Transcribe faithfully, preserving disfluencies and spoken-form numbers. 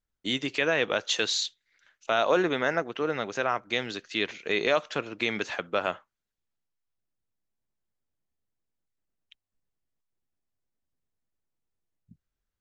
ايدي كده يبقى تشيس. فقول لي، بما انك بتقول انك بتلعب جيمز كتير، ايه إيه اكتر جيم بتحبها؟